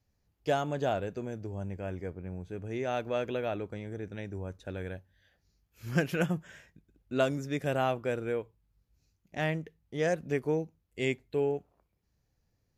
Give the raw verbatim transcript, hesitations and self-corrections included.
क्या मजा आ रहा है तुम्हें धुआं निकाल के अपने मुंह से? भाई आग वाग लगा लो कहीं, अगर इतना ही धुआं अच्छा लग रहा है। मतलब लंग्स भी खराब कर रहे हो। एंड यार देखो, एक तो